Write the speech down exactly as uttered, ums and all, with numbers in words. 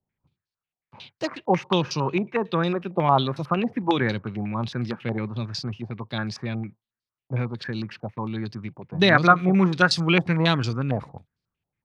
Εντάξει, ωστόσο, είτε το ένα είτε το άλλο θα φανεί στην πορεία, ρε παιδί μου, αν σε ενδιαφέρει όντως να θα συνεχίσεις να το κάνεις ή αν δεν θα το εξελίξεις καθόλου ή οτιδήποτε. Ναι, απλά μη μου ζητάς συμβουλές στο ενδιάμεσο, δεν έχω.